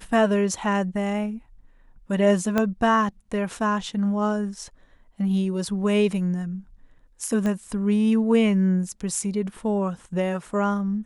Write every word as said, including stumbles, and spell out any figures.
Feathers had they, but as of a bat their fashion was, and he was waving them, so that three winds proceeded forth therefrom.